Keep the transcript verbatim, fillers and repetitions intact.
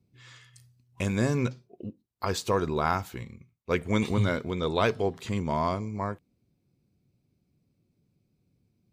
And then I started laughing. Like when, when that, when the light bulb came on, Mark,